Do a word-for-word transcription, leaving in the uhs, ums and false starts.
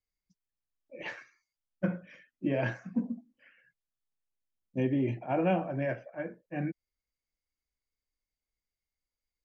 Yeah. Maybe. I don't know. I mean, if I and